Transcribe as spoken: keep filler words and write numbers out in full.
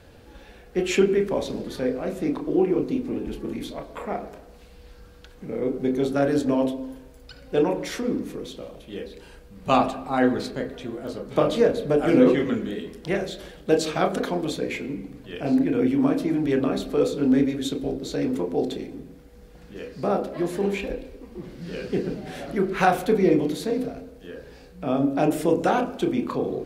It should be possible to say, I think all your deep religious beliefs are crap. You know, because that is not, they're not true for a start. Yes, but I respect you as a person, but yes, but, as you know, a human being. Yes, let's have the conversation, yes. And you know, you might even be a nice person and maybe we support the same football team. Yes. But you're full of shit. Yes. You have to be able to say that. Yes. Um, and for that to be called